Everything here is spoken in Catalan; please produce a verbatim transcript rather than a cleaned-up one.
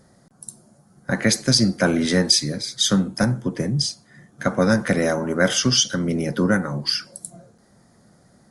Aquestes intel·ligències són tan potents que poden crear universos en miniatura nous.